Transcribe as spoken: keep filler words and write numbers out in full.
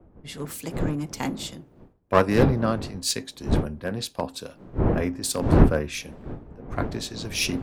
usual flickering attention. By the early nineteen sixties, when Dennis Potter made this observation, the practices of sheep